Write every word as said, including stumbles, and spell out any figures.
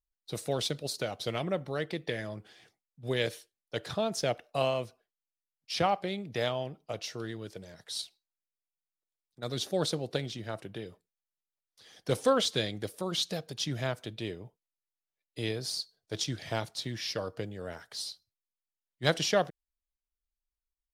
So four simple steps. And I'm going to break it down with the concept of chopping down a tree with an axe. Now, there's four simple things you have to do. The first thing, the first step that you have to do is that you have to sharpen your axe. You have to sharpen